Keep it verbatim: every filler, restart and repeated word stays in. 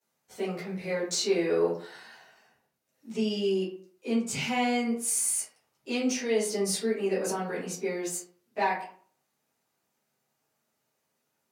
thing compared to the intense interest and scrutiny that was on Britney Spears back